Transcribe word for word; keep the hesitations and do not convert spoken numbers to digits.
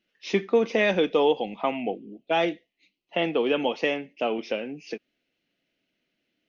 雪糕車去到紅磡蕪湖街，聽到音樂聲就想食